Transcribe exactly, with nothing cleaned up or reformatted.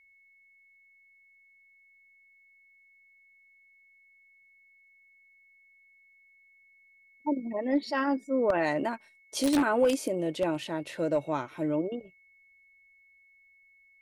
那你还能刹住哎，那其实蛮危险的。这样刹车的话，很容易。